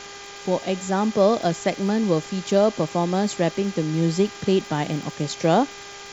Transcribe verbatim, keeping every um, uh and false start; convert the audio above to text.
For example, a segment will feature performers rapping to music played by an orchestra